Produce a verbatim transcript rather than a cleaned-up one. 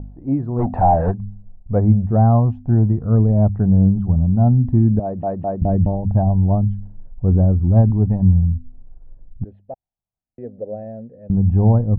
easily tired, but he drowsed through the early afternoons when a none too died died died died small town lunch was as lead within him. Despite the of the land and the joy of